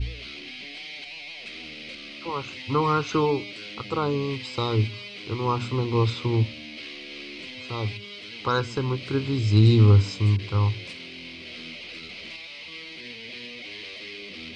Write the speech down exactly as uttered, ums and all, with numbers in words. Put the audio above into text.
Não acho, não acho atraente, sabe? Eu não acho um negócio, sabe? Parece ser muito previsível, assim, então.